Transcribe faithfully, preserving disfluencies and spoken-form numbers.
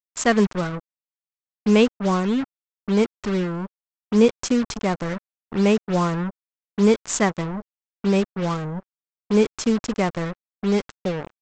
Seventh row. Make one, knit three, knit two together, make one, knit seven, make one, knit two together, knit four.